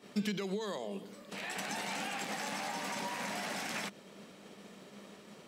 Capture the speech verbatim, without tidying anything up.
to the world.